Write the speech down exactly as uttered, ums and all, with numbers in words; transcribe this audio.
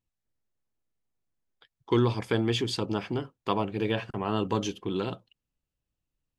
كله حرفيا مشي وسابنا احنا، طبعا كده كده احنا معانا البادجت كلها.